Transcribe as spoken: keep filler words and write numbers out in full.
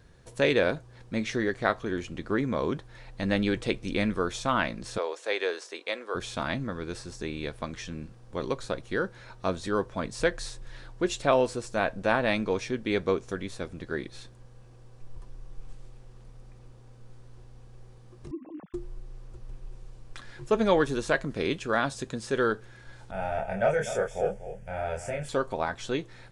theta, make sure your calculator is in degree mode, and then you would take the inverse sine. So theta is the inverse sine, remember this is the uh, function, what it looks like here, of zero point six, which tells us that that angle should be about thirty-seven degrees. Flipping over to the second page, we're asked to consider uh, another circle, uh, same circle actually,